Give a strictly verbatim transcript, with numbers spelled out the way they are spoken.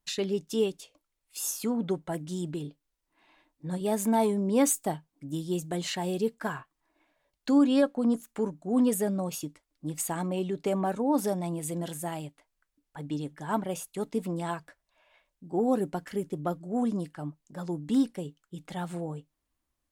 лететь, всюду погибель. Но я знаю место, где есть большая река. Ту реку ни в пургу не заносит, ни в самые лютые морозы она не замерзает. По берегам растет ивняк. Горы покрыты багульником, голубикой и травой.